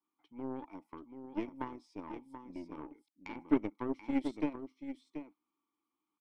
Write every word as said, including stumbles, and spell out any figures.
moral effort, moral give myself, give myself new motive. After the first few steps,